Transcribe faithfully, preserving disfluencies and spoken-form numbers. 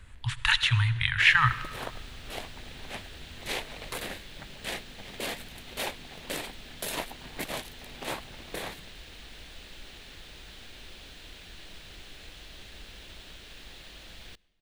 Of that you may be assured.